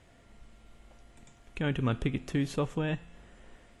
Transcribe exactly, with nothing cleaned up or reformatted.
Go into my Picket two software,